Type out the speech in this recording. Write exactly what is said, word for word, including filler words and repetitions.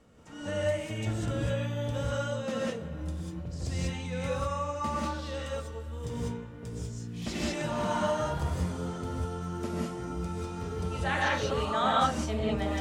He's actually not Timmy Man.